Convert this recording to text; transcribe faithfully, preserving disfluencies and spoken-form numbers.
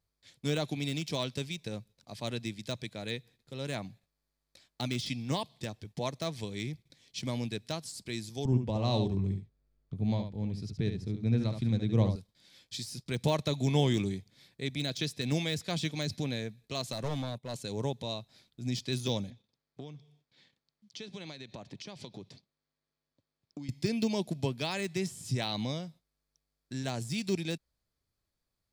Nu era cu mine nicio altă vită, afară de vita pe care călăream. Am ieșit noaptea pe poarta văii și m-am îndreptat spre izvorul balaurului. Acum unii se sperie, se gândesc la filme de groază. Și spre poarta gunoiului. Ei bine, aceste nume sunt ca și cum mai spune Plasa Roma, Plasa Europa, sunt niște zone. Bun? Ce spune mai departe? Ce a făcut? Uitându-mă cu băgare de seamă la zidurile